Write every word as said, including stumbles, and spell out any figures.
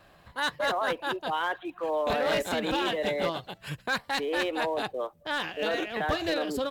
Però è simpatico, però è, è simpatico. Ridere. Sì, molto. Ah, eh, un po' in, sono